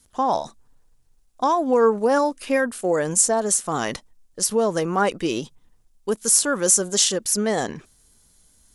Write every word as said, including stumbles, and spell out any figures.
Paul. All were well cared for and satisfied, as well they might be, with the service of the ship's men.